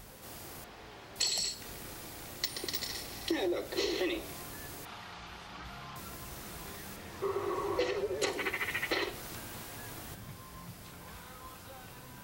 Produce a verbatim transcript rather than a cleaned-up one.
Yeah, look, Penny.